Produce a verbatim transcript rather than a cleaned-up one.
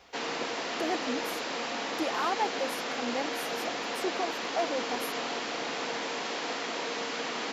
Drittens. Die Arbeit des Konvents zur Zukunft Europas.